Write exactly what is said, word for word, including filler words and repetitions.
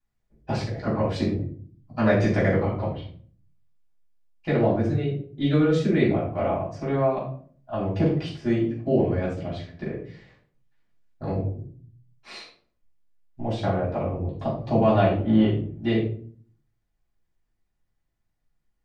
確かに、かかもしれない。あないって言ったけど、かかもしれない。けどまあ別にいろいろ種類があるから、それは、あの、結構きつい方のやつらしくて、うん、もしあれやったらもうた飛ばない家で、